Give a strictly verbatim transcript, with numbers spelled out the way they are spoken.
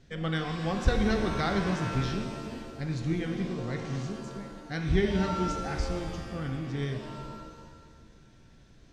And on one side you have a guy who has a vision and is doing everything for the right reasons, and here you have this asshole entrepreneur